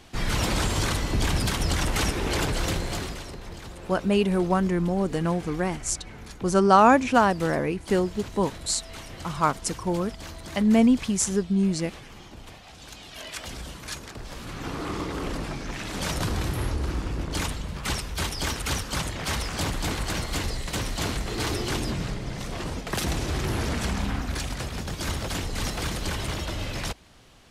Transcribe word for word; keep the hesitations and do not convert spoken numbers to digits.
What made her wonder more than all the rest was a large library filled with books, a harpsichord, and many pieces of music.